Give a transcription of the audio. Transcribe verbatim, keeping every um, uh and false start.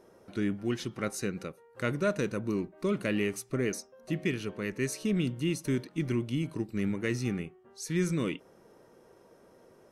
то и больше процентов. Когда-то это был только Алиэкспресс, теперь же по этой схеме действуют и другие крупные магазины. Связной.